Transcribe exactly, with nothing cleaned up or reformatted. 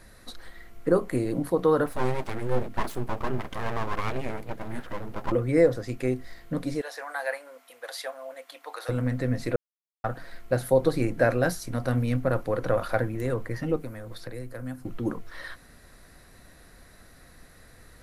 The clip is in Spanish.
Creo que un fotógrafo debe también dedicarse un poco al mercado laboral y debe también explorar un poco los videos, así que no quisiera hacer una gran inversión en un equipo que solamente me sirva para tomar las fotos y editarlas, sino también para poder trabajar video, que es en lo que me gustaría dedicarme a futuro.